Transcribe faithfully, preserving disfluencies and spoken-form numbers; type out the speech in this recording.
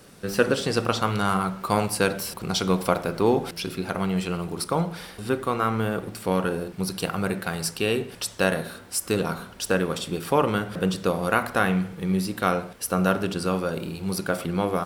Serdecznie zapraszam na koncert naszego kwartetu przed Filharmonią Zielonogórską. Wykonamy utwory muzyki amerykańskiej w czterech stylach, cztery właściwie formy. Będzie to ragtime, musical, standardy jazzowe i muzyka filmowa.